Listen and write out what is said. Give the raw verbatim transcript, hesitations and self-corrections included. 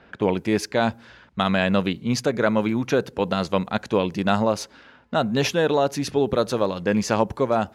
Aktuality bodka es ká. Máme aj nový Instagramový účet pod názvom Aktuality na hlas. Na dnešnej relácii spolupracovala Denisa Hopková.